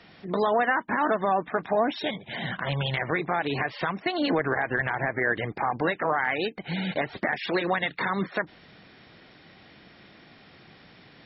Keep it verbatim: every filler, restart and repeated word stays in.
blow it up out of all proportion. I mean, everybody has something he would rather not have aired in public, right? Especially when it comes to